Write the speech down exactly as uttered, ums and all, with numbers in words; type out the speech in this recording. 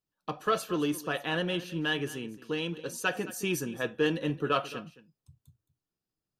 A press release by Animation Magazine claimed a second season had been in production.